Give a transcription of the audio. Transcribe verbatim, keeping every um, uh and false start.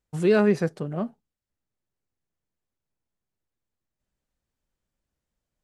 vidas dices tú, ¿no?